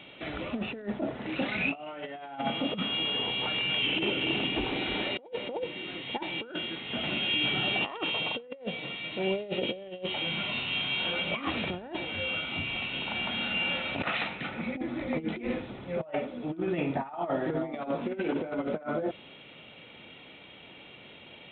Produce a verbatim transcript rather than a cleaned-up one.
I'm sure. Oh, yeah. Oh, oh, Casper. Ah, there it is. Where is it? There it is. Casper? It keeps, like, losing power. Losing altitude, is that what's happening?